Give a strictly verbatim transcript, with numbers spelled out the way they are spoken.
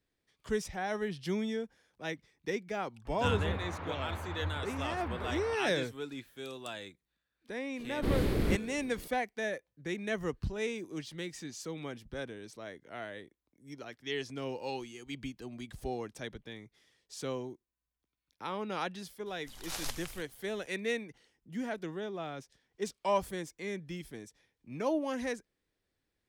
Chris Harris Junior Like, they got ballers nah, in their squad. Well, honestly, they're not they slouch, have, but, like, yeah. I just really feel like they ain't never. And then the fact that they never played, which makes it so much better. It's like, all right, you like, there's no, oh, yeah, we beat them week four type of thing. So, I don't know. I just feel like it's a different feeling. And then you have to realize it's offense and defense. No one has